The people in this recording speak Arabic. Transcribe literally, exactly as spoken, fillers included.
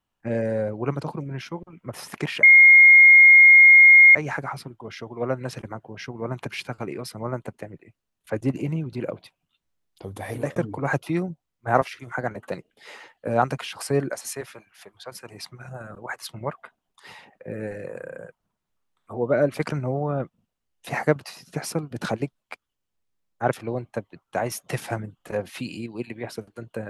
آآ ولمّا تخرج من الشغل ما تفتكرش أي حاجة حصلت جوّه الشغل، ولا الناس اللي معاك جوّه الشغل، ولا أنت بتشتغل إيه أصلًا، ولا أنت بتعمل إيه. فدي الإني ودي الأوتي. طب ده في حلو الآخر أوي. كل واحد فيهم ما يعرفش فيهم حاجة عن التاني. آآ عندك الشخصية الأساسية في ال في المسلسل اسمها واحد اسمه مارك. آآ هو بقى الفكرة إن هو في حاجات بتبتدي تحصل بتخلّيك عارف اللي هو أنت بت عايز تفهم أنت في إيه وإيه اللي بيحصل ده أنت